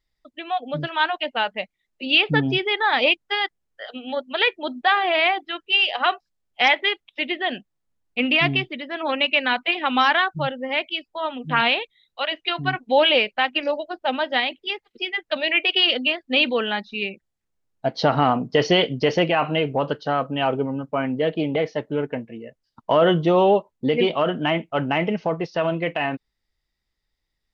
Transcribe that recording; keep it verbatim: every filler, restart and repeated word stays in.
Supremo मुसलमानों के साथ है। तो ये सब हम्म। चीजें ना एक मु- मतलब एक मुद्दा है जो कि हम एज ए सिटीजन, इंडिया के हम्म। सिटीजन होने के नाते हमारा फर्ज है कि इसको हम हम्म। उठाएं और इसके ऊपर हम्म। बोले, ताकि लोगों को समझ आए कि ये सब चीजें कम्युनिटी के अगेंस्ट नहीं बोलना चाहिए। अच्छा, हाँ, जैसे जैसे कि आपने एक बहुत अच्छा अपने आर्गुमेंट में पॉइंट दिया कि इंडिया एक सेक्युलर कंट्री है। और जो लेकिन बिल्कुल। और नाइन और नाइनटीन फोर्टी सेवन के टाइम